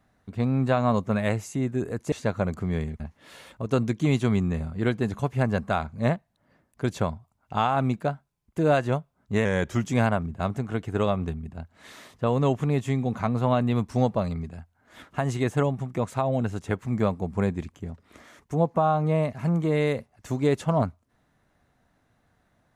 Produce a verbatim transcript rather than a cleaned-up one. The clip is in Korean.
굉장한 어떤 애시드 시작하는 금요일. 어떤 느낌이 좀 있네요. 이럴 때 이제 커피 한 잔 딱, 예? 그렇죠. 아, 합니까? 뜨하죠? 예, 둘 중에 하나입니다. 아무튼 그렇게 들어가면 됩니다. 자, 오늘 오프닝의 주인공 강성환님은 붕어빵입니다. 한식의 새로운 품격 사홍원에서 제품 교환권 보내드릴게요. 붕어빵에 한 개에 두 개에 천 원.